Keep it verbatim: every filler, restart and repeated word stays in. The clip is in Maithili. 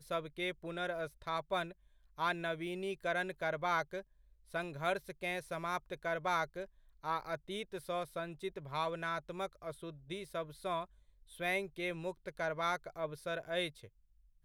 सबके पुनर्स्थापन आ नवीनीकरण करबाक, सङ्घर्षकेँ समाप्त करबाक आ अतीतसँ सञ्चित भावनात्मक अशुद्धिसभसँ स्वयंकेँ मुक्त करबाक अवसर अछि।